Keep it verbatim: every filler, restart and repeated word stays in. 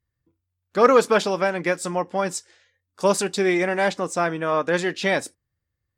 Go to a special event and get some more points closer to the international time. You know, there's your chance.